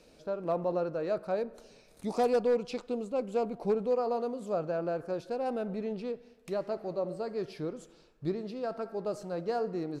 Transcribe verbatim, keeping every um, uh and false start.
Lambaları da yakayım. Yukarıya doğru çıktığımızda güzel bir koridor alanımız var değerli arkadaşlar. Hemen birinci yatak odamıza geçiyoruz. Birinci yatak odasına geldiğimiz